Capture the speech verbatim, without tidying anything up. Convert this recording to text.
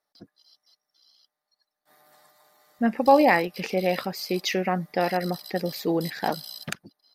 Mae pobl iau gallu ei achosi trwy wrando ar ormodedd o sŵn uchel.